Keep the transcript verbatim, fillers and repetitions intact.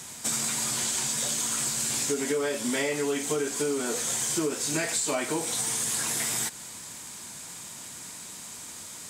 Going to go ahead and manually put it through, a, through its next cycle.